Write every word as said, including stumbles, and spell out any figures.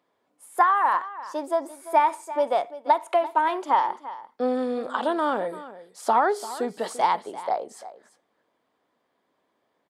Sarah, she's obsessed with it. Let's go find her. Mm, I don't know. Sarah's super sad these days.